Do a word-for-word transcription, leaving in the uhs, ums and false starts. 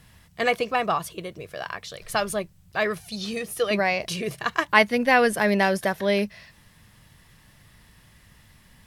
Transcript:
And I think my boss hated me for that, actually, because I was like, I refused to, like, right. do that. I think that was, I mean, that was definitely